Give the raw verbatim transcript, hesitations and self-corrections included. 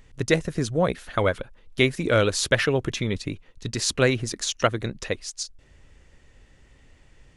The death of his wife, however, gave the Earl a special opportunity to display his extravagant tastes.